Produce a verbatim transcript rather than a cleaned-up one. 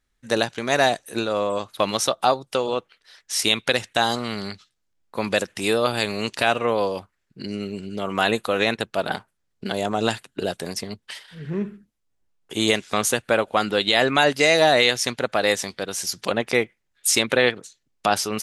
De las primeras, los famosos Autobots siempre están convertidos en un carro mm, normal y corriente para no llamar la, la atención. Ujú. Y entonces, pero cuando ya el mal llega, ellos siempre aparecen, pero se supone que siempre pasó